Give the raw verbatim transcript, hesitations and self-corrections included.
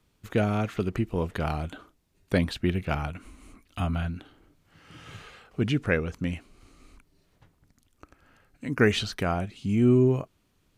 of God, for the people of God. Thanks be to God. Amen. Would you pray with me? And gracious God, you